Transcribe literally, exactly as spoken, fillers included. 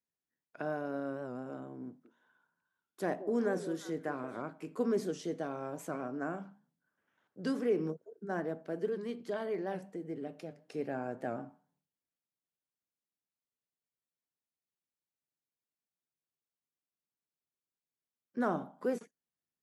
Ehm, cioè una società che come società sana dovremmo tornare a padroneggiare l'arte della chiacchierata. No, ques